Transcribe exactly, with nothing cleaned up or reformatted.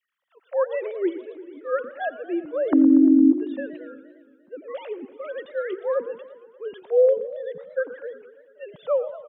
For many reasons, Earth had to be placed in the center. The main planetary orbit was cold and eccentric, and so